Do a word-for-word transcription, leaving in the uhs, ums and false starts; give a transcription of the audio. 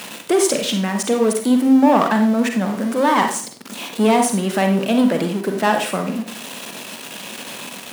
This station master was even more unemotional than the last. He asked me if I knew anybody who could vouch for me.